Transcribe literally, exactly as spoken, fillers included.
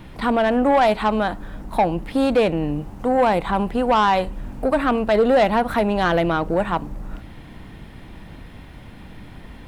ทำอันนั้นด้วยทำของพี่เด่นด้วยทำพี่วายกูก็ทำไปเรื่อยๆถ้าใครมีงานอะไรมากูก็ทำ